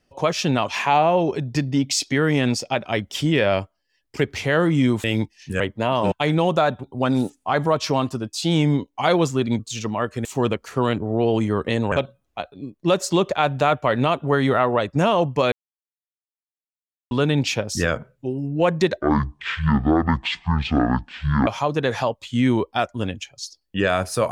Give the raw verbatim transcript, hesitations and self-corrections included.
Question now, how did the experience at IKEA prepare you yeah. right now? I know that when I brought you onto the team, I was leading digital marketing for the current role you're in. Right? Yeah. But let's look at that part, not where you're at right now, but linen chest. Yeah. What did IKEA, that experience at IKEA, how did it help you at Linen Chest? Yeah, so